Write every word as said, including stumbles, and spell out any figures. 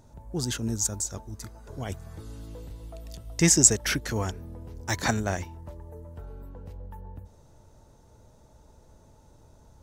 uzisho nezizathu zakho ukuthi why. This is a tricky one, I can't lie.